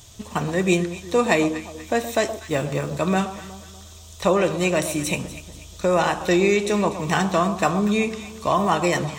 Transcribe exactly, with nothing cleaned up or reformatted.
群裏邊都係忽忽揚揚咁樣討論呢個事情。佢話對於中國共產黨敢於講話嘅人